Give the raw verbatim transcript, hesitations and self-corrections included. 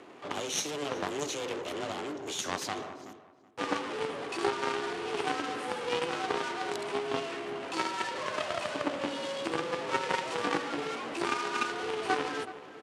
ഐശ്വര്യങ്ങൾ വന്നു ചേരും എന്നതാണ് വിശ്വാസം.